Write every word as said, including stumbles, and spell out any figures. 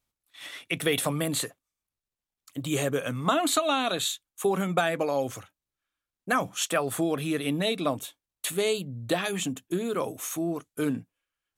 Ik weet van mensen, die hebben een maandsalaris voor hun Bijbel over. Nou, stel voor hier in Nederland, tweeduizend euro voor een